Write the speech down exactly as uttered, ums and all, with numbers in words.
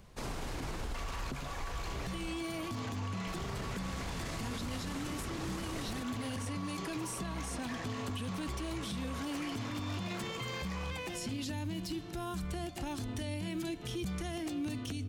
Prier. Car je n'ai jamais aimé, jamais aimé comme ça, ça, je peux te le jurer. Si jamais tu partais, partais, me quittais, me quittais